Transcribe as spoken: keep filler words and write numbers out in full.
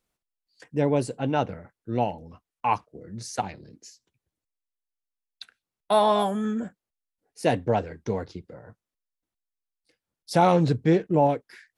There was another long, awkward silence. Um, said Brother Doorkeeper. Sounds a bit like